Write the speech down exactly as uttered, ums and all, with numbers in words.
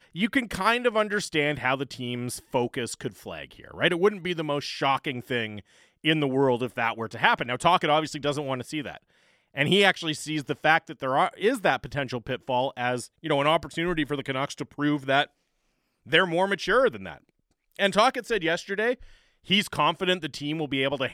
you can kind of understand how the team's focus could flag here, right? It wouldn't be the most shocking thing in the world if that were to happen. Now, Tocchet obviously doesn't want to see that. And he actually sees the fact that there are, is that potential pitfall as, you know, an opportunity for the Canucks to prove that they're more mature than that. And Tocchet said yesterday he's confident the team will be able to